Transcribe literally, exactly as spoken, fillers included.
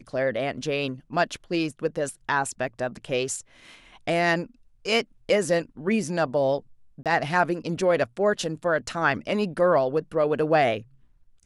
declared Aunt Jane, much pleased with this aspect of the case. And it isn't reasonable that having enjoyed a fortune for a time, any girl would throw it away.